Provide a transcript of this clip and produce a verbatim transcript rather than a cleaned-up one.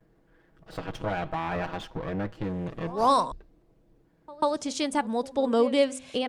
Så her tror jeg bare, jeg har skulle anerkende, at... Wrong. Politicians have multiple motives and